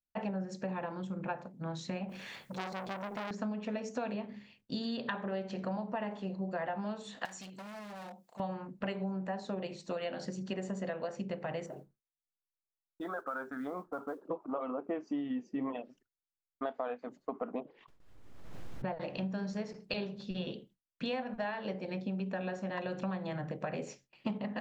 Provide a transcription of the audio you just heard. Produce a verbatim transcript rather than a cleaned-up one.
que nos despejáramos un rato. No sé, yo sé que a ti te gusta mucho la historia y aproveché como para que jugáramos así como con preguntas sobre historia. No sé si quieres hacer algo así, ¿te parece? Sí, me parece bien, perfecto. La verdad que sí, sí me, me parece súper bien. Dale, entonces el que pierda le tiene que invitar la cena al otro mañana, ¿te parece?